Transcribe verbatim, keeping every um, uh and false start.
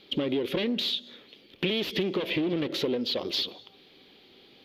My dear friends, please think of human excellence also.